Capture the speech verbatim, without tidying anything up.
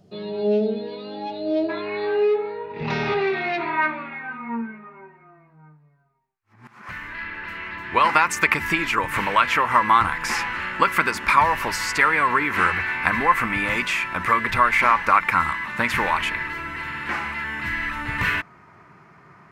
Well, that's the Cathedral from Electro-Harmonix. Look for this powerful stereo reverb and more from E H at pro guitar shop dot com. Thanks for watching.